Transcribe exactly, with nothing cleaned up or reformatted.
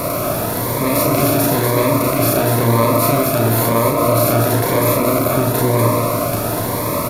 Wesentliches Element ist eine gemeinsame Verfahren aus der europäischen Kultur.